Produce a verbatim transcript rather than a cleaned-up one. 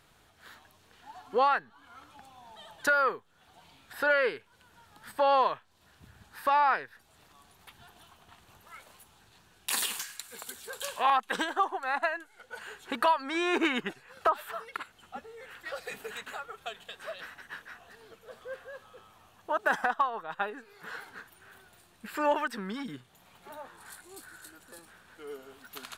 One, two, three, four, five. Oh damn, man! He got me! The fuck? I didn't even feel it that the cameraman gets me. What the hell, guys? You flew over to me.